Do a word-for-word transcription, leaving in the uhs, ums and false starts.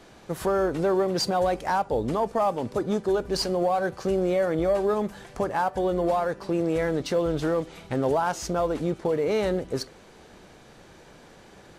For their room to smell like apple, no problem. Put eucalyptus in the water, clean the air in your room. Put apple in the water, clean the air in the children's room. And the last smell that you put in is